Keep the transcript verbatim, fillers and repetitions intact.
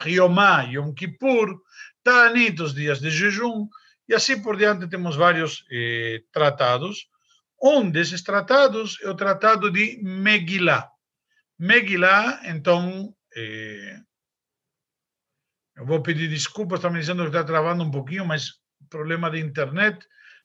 Yomá, Yom Kippur, Ta'anit, os días de jejum, e assim por diante temos vários eh, tratados. Um desses tratados é o tratado de Megilá. Megilá, então, eh, eu vou pedir desculpas, está me dizendo que está travando um pouquinho, mas problema de internet.